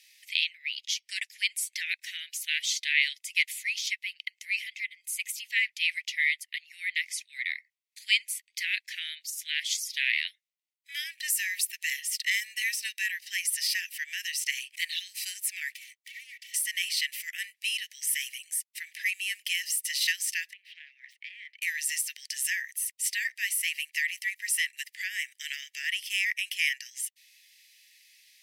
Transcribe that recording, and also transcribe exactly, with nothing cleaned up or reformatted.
Within reach, go to quince.com slash style to get free shipping and three hundred sixty-five day returns on your next order. Quince.com slash style. Mom deserves the best, and there's no better place to shop for Mother's Day than Whole Foods Market. They're your destination for unbeatable savings, from premium gifts to show-stopping flowers and irresistible desserts. Start by saving thirty-three percent with Prime on all body care and candles.